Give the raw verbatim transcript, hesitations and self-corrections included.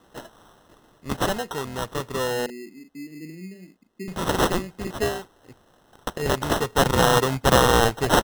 Iniziamo con proprio una domanda semplice, semplice, e giusto per rompere questo